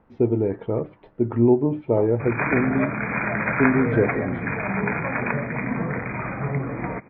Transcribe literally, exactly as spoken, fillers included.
civil aircraft, the Global Flyer has only single jet engine.